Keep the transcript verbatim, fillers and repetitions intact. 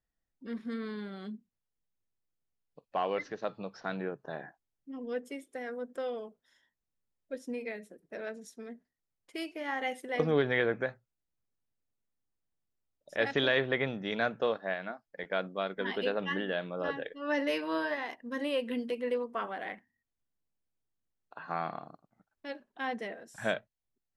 हम्म। Powers के साथ नुकसान भी होता है। वो चीज तो है, वो तो कुछ नहीं कर सकते बस उसमें। ठीक है यार, ऐसी लाइफ। उसमें कुछ नहीं कर सकते। ऐसी चलो। लाइफ लेकिन जीना तो है ना, एक आध बार कभी हाँ, कुछ ऐसा एक आध मिल जाए मजा आ बार जाएगा। तो भले ही वो, भले ही एक घंटे के लिए वो पावर आए, हाँ। पर आ जाए बस। है।